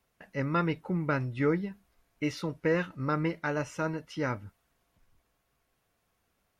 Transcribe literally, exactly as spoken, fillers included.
Sa mère est Mamé Coumban Dioye et son père Mamé Alassane Thiaw.